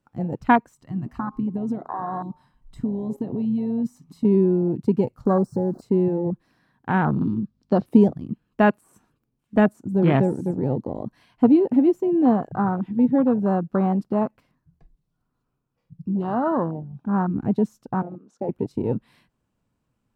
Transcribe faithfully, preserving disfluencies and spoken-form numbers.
in the text and the copy. Those are all tools that we use to to get closer to um, the feeling. That's that's the, yes. the the real goal. Have you have you seen the um, have you heard of the brand deck? No. Um, I just um, Skyped it to you.